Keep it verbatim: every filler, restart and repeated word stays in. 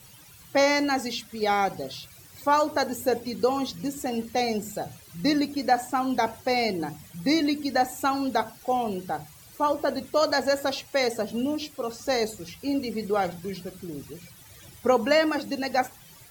penas expiadas, falta de certidões de sentença, de liquidação da pena, de liquidação da conta, falta de todas essas peças nos processos individuais dos reclusos, problemas de negação